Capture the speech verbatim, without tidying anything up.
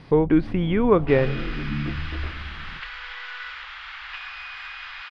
Hope to see you again.